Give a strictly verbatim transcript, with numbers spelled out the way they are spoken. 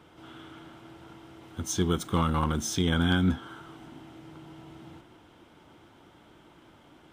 Let's see what's going on in C N N.